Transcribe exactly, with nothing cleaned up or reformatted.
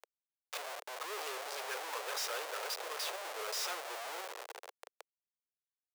Hugo réalise également à Versailles la restauration de la salle des Murs